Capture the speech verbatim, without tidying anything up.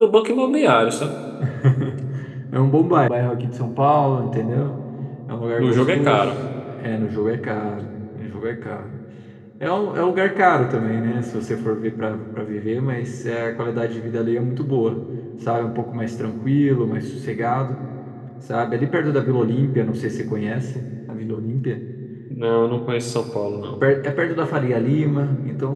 do Banco Imobiliário, sabe? É um bom bairro, bairro aqui de São Paulo, entendeu? É um lugar No jogo é caro. gostoso. É, no jogo é caro. No jogo é caro. É um, é um lugar caro também, né? Se você for ver pra, pra viver, mas é, a qualidade de vida ali é muito boa, sabe? Um pouco mais tranquilo, mais sossegado, sabe? Ali perto da Vila Olímpia, não sei se você conhece a Vila Olímpia. Não, eu não conheço São Paulo, não. Per- É perto da Faria Lima, então